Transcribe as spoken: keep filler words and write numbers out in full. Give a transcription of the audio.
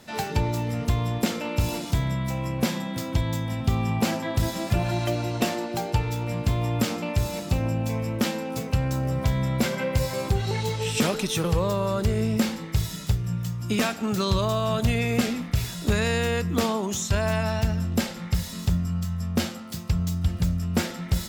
Щоки червоні, як на долоні, видно усе.